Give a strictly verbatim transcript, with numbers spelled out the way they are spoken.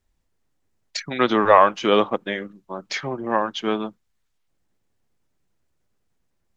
听着就让人觉得很那个什么，听着就让人觉得